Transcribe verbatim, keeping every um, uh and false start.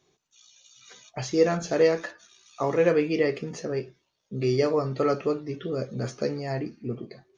Hasieran sareak aurrera begira ekintza gehiago antolatuak ditu gaztainari lotuta.